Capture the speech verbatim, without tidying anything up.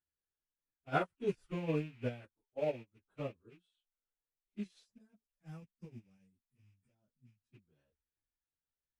After throwing back all the covers, he snapped out the light and got into bed.